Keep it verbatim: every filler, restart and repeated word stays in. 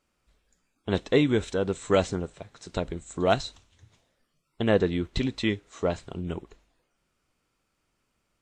En het E with the Fresnel effect. So type in Fres and add the utility Fresnel node.